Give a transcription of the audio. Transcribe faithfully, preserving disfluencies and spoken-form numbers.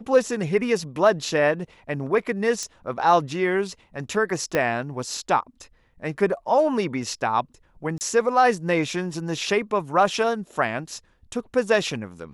hopeless and hideous bloodshed and wickedness of Algiers and Turkestan was stopped, and could only be stopped when civilized nations in the shape of Russia and France took possession of them.